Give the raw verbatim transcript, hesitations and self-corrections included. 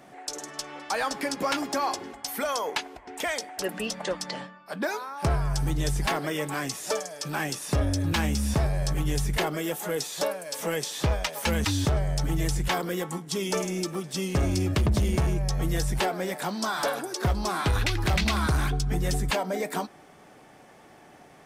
I am Ken Paluta, Flow, King, the beat doctor. Adam? Minyesika me nice, nice, nice. Minyesika me fresh, fresh, fresh. Minyesika me buji, buji, buji. Minyesika me kama, kama, kama. Minyesika me kam.